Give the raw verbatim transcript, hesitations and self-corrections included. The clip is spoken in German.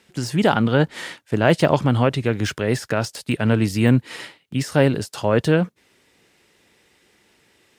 Gibt es wieder andere, vielleicht ja auch mein heutiger Gesprächsgast, die analysieren, Israel ist heute